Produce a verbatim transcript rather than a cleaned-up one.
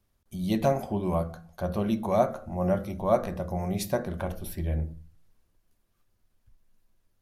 Hiletan juduak, katolikoak, monarkikoak eta komunistak elkartu ziren.